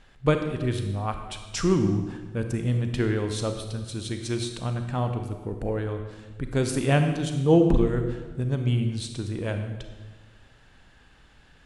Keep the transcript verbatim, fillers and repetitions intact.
But it is not true that the immaterial substances exist on account of the corporeal, because the end is nobler than the means to the end.